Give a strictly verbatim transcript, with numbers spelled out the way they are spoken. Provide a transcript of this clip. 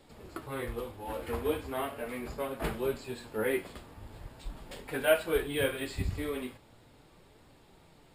Clean little boy. The wood's not, I mean, it's not like the wood's just great. Because that's what you have issues too when you